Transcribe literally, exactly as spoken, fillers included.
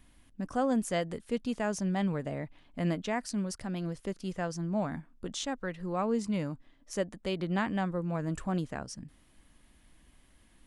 McClellan said that fifty thousand men were there, and that Jackson was coming with fifty thousand more, but Shepard, who always knew, said that they did not number more than twenty thousand.